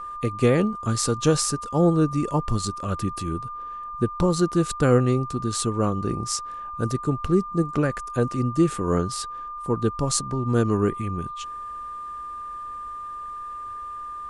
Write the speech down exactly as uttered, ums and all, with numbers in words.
Again, I suggested only the opposite attitude, the positive turning to the surroundings and the complete neglect and indifference for the possible memory image.